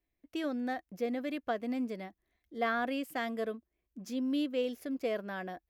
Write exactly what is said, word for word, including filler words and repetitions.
രണ്ടായിരത്തിയൊന്ന് ജനുവരി പതിനഞ്ചിന് Larry സാംഗറും Jimmy വെയിൽസും ചേർന്നാണ്